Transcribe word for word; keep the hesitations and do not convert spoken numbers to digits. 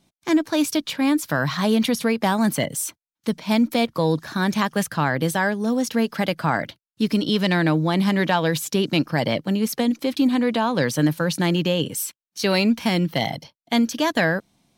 and a place to transfer high-interest rate balances. The PenFed Gold Contactless Card is our lowest-rate credit card. You can even earn a one hundred dollars statement credit when you spend fifteen hundred dollars in the first ninety days. Join PenFed, and together,